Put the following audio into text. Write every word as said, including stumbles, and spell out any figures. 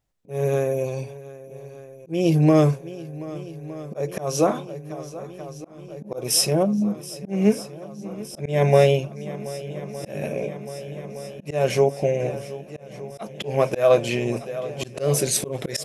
É, minha irmã, minha irmã, minha irmã vai casar, vai casar, vai casar agora esse ano. Uhum. A minha mãe, minha mãe, minha mãe, é, viajou com a turma dela de, de dança, eles foram para